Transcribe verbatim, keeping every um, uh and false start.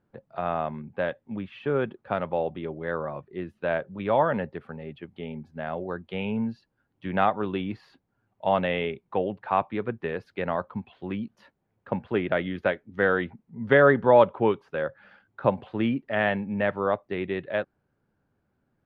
um, that we should kind of all be aware of is that we are in a different age of games now, where games do not release on a gold copy of a disc and are complete, complete. I use that very, very broad quotes there, complete and never updated at